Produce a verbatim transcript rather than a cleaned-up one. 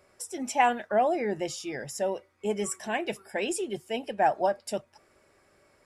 Just in town earlier this year, so it is kind of crazy to think about what took place.